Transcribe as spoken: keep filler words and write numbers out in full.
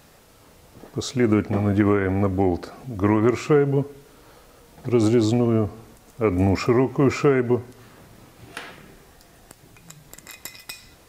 Последовательно надеваем на болт гровер шайбу разрезную, одну широкую шайбу,